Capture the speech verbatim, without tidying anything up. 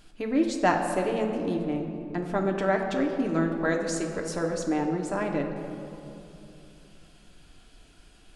He reached that city in the evening, and from a directory he learned where the Secret Service man resided.